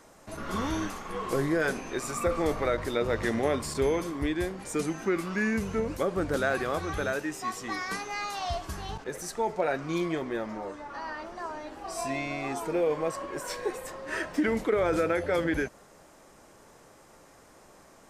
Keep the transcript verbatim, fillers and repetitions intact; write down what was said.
Oigan, este está como para que la saquemos al sol. Miren, está súper lindo. Vamos a preguntarle a Adri, vamos a preguntarle a Adri, sí, sí. Este es como para niño, mi amor. Ah, no. Sí, esto lo veo más... Este, este, tiene un croissant acá, miren.